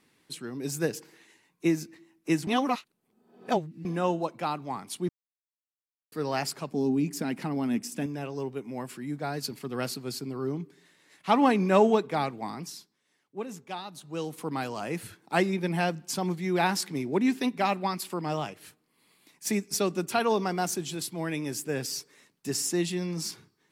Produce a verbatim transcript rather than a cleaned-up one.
this room is this, is, is we know what God wants. We for the last couple of weeks, and I kind of want to extend that a little bit more for you guys and for the rest of us in the room. How do I know what God wants? What is God's will for my life? I even had some of you ask me, what do you think God wants for my life? See, so the title of my message this morning is this, Decisions